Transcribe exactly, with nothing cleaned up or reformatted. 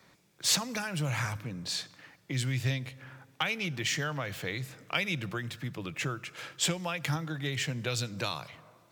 Sometimes what happens is we think, I need to share my faith. I need to bring to people to church so my congregation doesn't die.